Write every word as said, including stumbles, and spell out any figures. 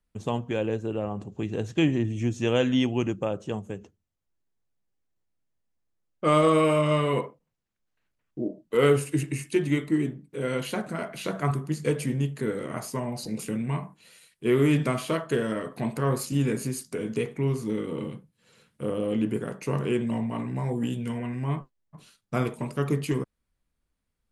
me sens plus à l'aise dans l'entreprise? Est-ce que je, je serais libre de partir en fait? Euh, euh, je, je- je te dirais que euh, chaque, chaque entreprise est unique euh, à son fonctionnement. Et oui, dans chaque euh, contrat aussi, il existe des clauses euh, euh, libératoires. Et normalement, oui, normalement, dans les contrats que tu